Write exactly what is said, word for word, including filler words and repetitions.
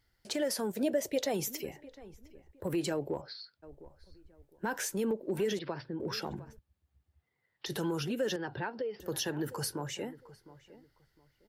Ciele są w niebezpieczeństwie, powiedział głos. Max nie mógł uwierzyć własnym uszom. Czy to możliwe, że naprawdę jest potrzebny w kosmosie?